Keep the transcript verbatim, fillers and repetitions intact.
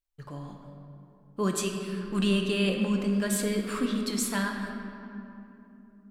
오직 우리에게 모든 것을 후히 주사